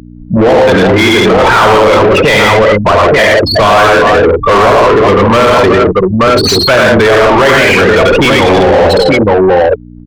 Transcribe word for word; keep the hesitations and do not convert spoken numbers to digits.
what in the need of the power of the king, by the exercise of the prerogative of the mercy, of the mercy, suspend the outrage of the penal law.